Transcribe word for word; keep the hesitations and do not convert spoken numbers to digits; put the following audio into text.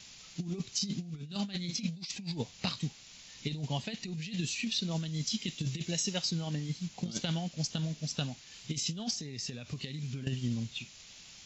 où, l'opti, où le nord magnétique bouge toujours, partout. Et donc en fait, tu es obligé de suivre ce nord magnétique et de te déplacer vers ce nord magnétique constamment, ouais. constamment, constamment. Et sinon, c'est, c'est l'apocalypse de la vie. Donc tu